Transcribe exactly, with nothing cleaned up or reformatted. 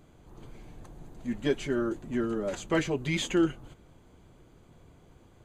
You'd get your, your uh, special Deester